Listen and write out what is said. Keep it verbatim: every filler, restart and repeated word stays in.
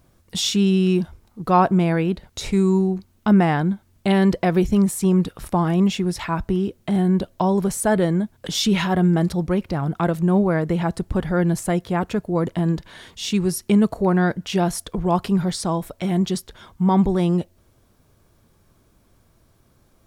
she got married to a man and everything seemed fine. She was happy. And all of a sudden, she had a mental breakdown out of nowhere. They had to put her in a psychiatric ward and she was in a corner just rocking herself and just mumbling.